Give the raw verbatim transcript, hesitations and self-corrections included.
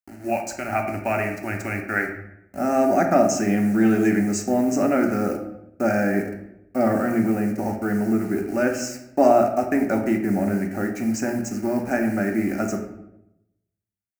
what's going to happen to Buddy in twenty twenty-three? Um, I can't see him really leaving the Swans. I know that they are only willing to offer him a little bit less, but I think they'll keep him on in a coaching sense as well, pay him maybe as a